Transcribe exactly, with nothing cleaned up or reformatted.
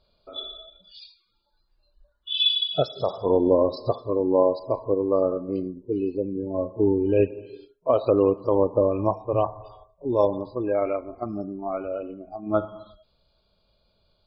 أستغفر الله أستغفر الله أستغفر الله ربي من كل ذنب وأتوب إليه وأسأله التوبة والمغفرة. اللهم صل على محمد وعلى آل محمد